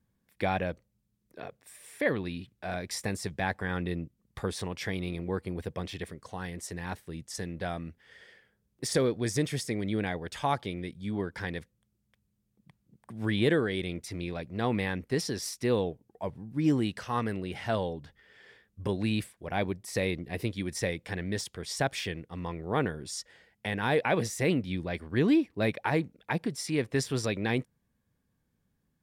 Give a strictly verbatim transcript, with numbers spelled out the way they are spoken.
got a, a fairly uh, extensive background in personal training and working with a bunch of different clients and athletes. And um, so it was interesting when you and I were talking that you were kind of reiterating to me like, no, man, this is still a really commonly held belief, what I would say, I think you would say kind of misperception among runners. And I, I was saying to you, like, really? Like, I, I could see if this was like nineteen